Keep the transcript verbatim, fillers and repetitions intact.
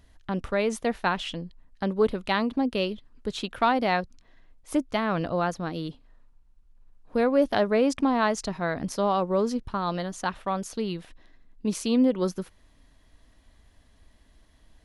and praised their fashion, and would have ganged my gate, but she cried out, "Sit down, O Asma'i." Wherewith I raised my eyes to her, and saw a rosy palm in a saffron sleeve. Meseemed it was the